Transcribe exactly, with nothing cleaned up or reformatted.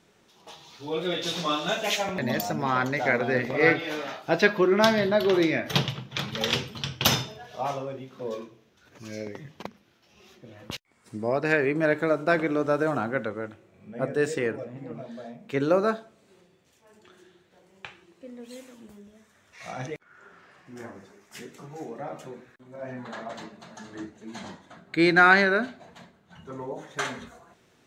ਖੋਲ ਕੇ ਵਿੱਚ ਸਮਾਨ ਨਾ ਚੈੱਕ ਕਰ ਨੇ ਸਮਾਨ ਨਹੀਂ ਕੱਢਦੇ ਇਹ ਅੱਛਾ ਖੁੱਲਣਾ ਵੀ ਇਹਨਾਂ ਕੋਲ ਹੀ ਹੈ ਆ ਲਓ ਜੀ ਖੋਲ ਬਹੁਤ ਹੈਵੀ ਮੇਰੇ ਖਿਆਲ ਅੱਧਾ ਕਿਲੋ ਦਾ ਤੇ ਹੋਣਾ ਘੱਟੋ ਘੱਟ ਅੱਧੇ ਸੇਰ ਕਿਲੋ ਦਾ ਕਿਲੋ ਦੇ ਆ ਇੱਕ ਹੋਰ ਆ ਕੀ ਨਾਂ ਹੈ ਇਹਦਾ ਤਲੋਕ ਸਿੰਘ